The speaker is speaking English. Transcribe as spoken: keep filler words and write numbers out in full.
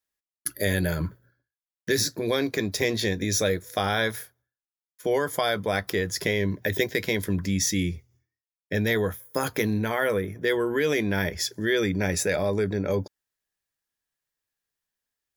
And um, this one contingent, these like five, four or five black kids came. I think they came from D C, and they were fucking gnarly. They were really nice, really nice. They all lived in Oakland.